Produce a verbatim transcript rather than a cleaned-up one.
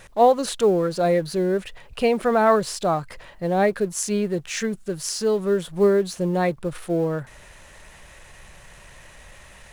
All the stores, I observed, came from our stock, and I could see the truth of Silver's words the night before.